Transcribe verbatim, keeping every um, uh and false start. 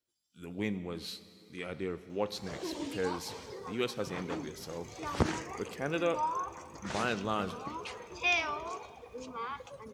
the win was the idea of what's next, because the U S has the N W S L, but Canada, by and large,